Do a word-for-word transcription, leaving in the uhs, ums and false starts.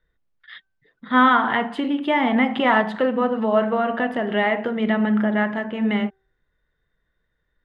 हाँ, एक्चुअली क्या है ना कि आजकल बहुत वॉर वॉर का चल रहा है, तो मेरा मन कर रहा था कि मैं